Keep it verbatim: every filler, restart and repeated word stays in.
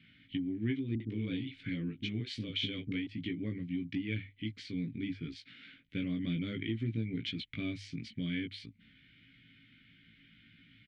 You will readily believe how rejoiced I shall be to get one of your dear, excellent letters, that I may know everything which has passed since my absence.